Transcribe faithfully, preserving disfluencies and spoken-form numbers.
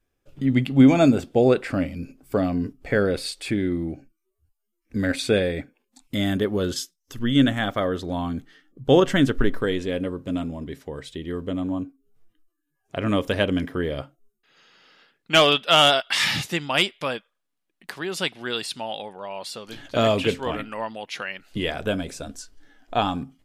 We, we went on this bullet train from Paris to Marseille, and it was three and a half hours long. Bullet trains are pretty crazy. I'd never been on one before. Steve, you ever been on one? I don't know if they had them in Korea. No, uh, they might, but Korea's like really small overall, so they, they oh, just rode point. a normal train. Yeah, that makes sense. Um,